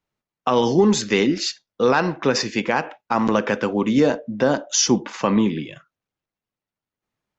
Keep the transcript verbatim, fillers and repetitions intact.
Alguns d'ells l'han classificat amb la categoria de subfamília.